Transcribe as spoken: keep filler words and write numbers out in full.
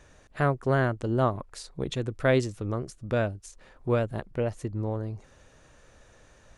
How glad the larks, which are the praises amongst the birds, were that blessed morning!